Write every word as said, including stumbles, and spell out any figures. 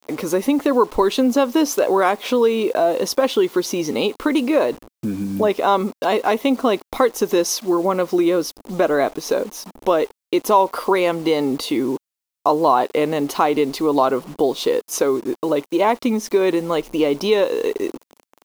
because I think there were portions of this that were actually, uh, especially for season eight, pretty good. Mm-hmm. Like, um, I, I think, like, parts of this were one of Leo's better episodes, but it's all crammed into a lot and then tied into a lot of bullshit. So, like, the acting's good and, like, the idea,